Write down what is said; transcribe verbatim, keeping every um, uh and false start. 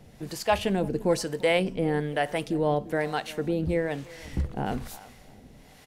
Discussion over the course of the day, and I thank you all very much for being here, and um,